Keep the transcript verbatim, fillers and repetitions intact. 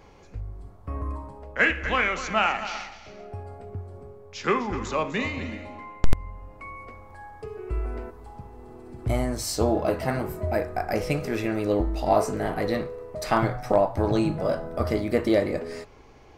Eight-player Smash. Choose a me. And so I kind of, I, I think there's going to be a little pause in that. I didn't time it properly, but okay, you get the idea.